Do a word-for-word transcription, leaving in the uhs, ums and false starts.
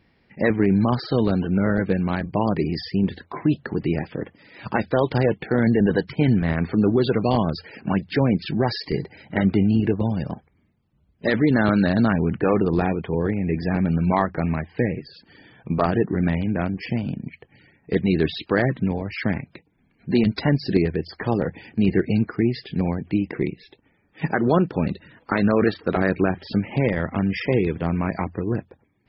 Every muscle and nerve in my body seemed to creak with the effort. I felt I had turned into the Tin Man from The Wizard of Oz, my joints rusted and in need of oil. Every now and then I would go to the laboratory and examine the mark on my face, but it remained unchanged. It neither spread nor shrank. The intensity of its color neither increased nor decreased. At one point I noticed that I had left some hair unshaved on my upper lip.